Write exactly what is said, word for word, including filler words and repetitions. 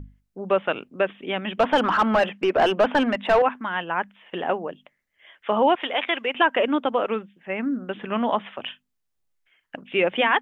وبصل بس، يعني مش بصل محمر، بيبقى البصل متشوح مع العدس في الاول، فهو في الاخر بيطلع كانه طبق رز، فاهم؟ بس لونه اصفر. في في عدس